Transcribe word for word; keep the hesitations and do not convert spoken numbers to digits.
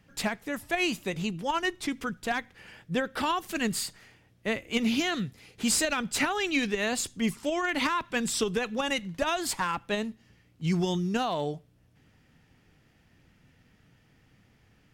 protect their faith, that he wanted to protect their confidence in him. He said, I'm telling you this before it happens so that when it does happen, you will know